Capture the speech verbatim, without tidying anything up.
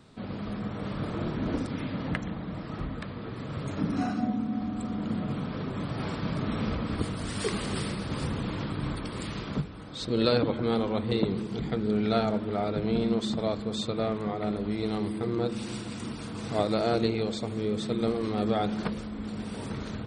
بسم الله الرحمن الرحيم. الحمد لله رب العالمين، والصلاة والسلام على نبينا محمد وعلى آله وصحبه وسلم. أما بعد،